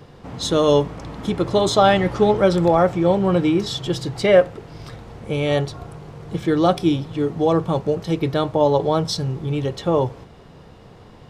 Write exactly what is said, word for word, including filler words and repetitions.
So keep a close eye on your coolant reservoir if you own one of these, just a tip. And if you're lucky, your water pump won't take a dump all at once and you need a tow.